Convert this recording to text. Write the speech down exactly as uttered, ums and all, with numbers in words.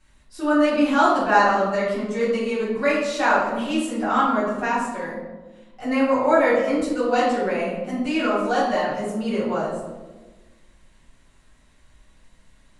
So when they beheld the battle of their kindred, they gave a great shout and hastened onward the faster. And they were ordered into the wedge array, and Theodulf led them as meet it was.